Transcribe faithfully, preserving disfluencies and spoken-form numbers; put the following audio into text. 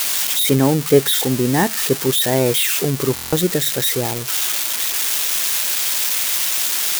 sinó un text combinat que posseeix un propòsit especial.